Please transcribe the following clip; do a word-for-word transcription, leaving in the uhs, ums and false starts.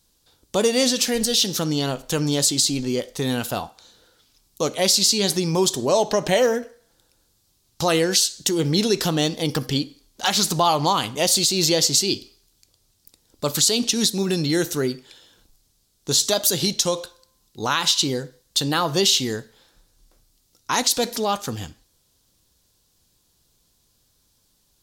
But it is a transition from the from the S E C to the, to the N F L. Look, S E C has the most well-prepared players to immediately come in and compete. That's just the bottom line. S E C is the S E C. But for Saint Juste moving into year three, the steps that he took last year to now this year, I expect a lot from him.